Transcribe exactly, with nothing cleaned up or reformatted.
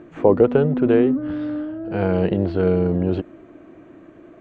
forgotten today uh, in the music.